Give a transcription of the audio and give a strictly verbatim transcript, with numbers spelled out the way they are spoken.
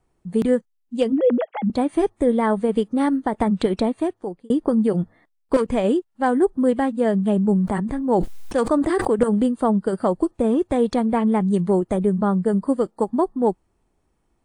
Video dẫn người nhập cảnh trái phép từ Lào về Việt Nam và tàng trữ trái phép vũ khí quân dụng. Cụ thể, vào lúc mười ba giờ ngày tám tháng một, tổ công tác của đồn biên phòng cửa khẩu quốc tế Tây Trang đang làm nhiệm vụ tại đường mòn gần khu vực cột mốc một